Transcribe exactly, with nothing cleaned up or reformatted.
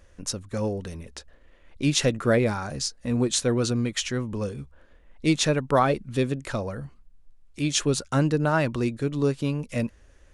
of gold in it. Each had gray eyes, in which there was a mixture of blue. Each had a bright, vivid color. Each was undeniably good-looking and